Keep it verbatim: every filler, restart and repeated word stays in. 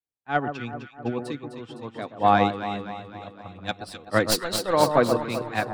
averaging, but we'll take a closer look at why in the upcoming episode. All right, so let's start off by looking at